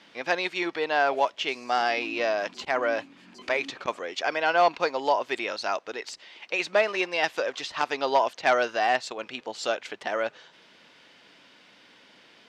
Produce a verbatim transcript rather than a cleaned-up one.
If any of you have been uh, watching my uh, Terra beta coverage, I mean, I know I'm putting a lot of videos out, but it's it's mainly in the effort of just having a lot of Terra there, so when people search for Terra,